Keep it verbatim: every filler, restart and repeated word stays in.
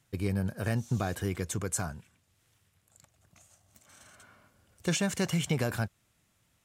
beginnen, Rentenbeiträge zu bezahlen. Der Chef der Techniker